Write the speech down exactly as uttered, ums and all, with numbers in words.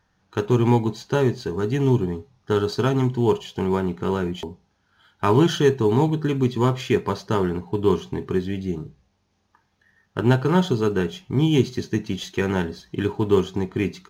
которые могут ставиться в один уровень даже с ранним творчеством Льва Николаевича. А выше этого могут ли быть вообще поставлены художественные произведения? Однако наша задача не есть эстетический анализ или художественная критика,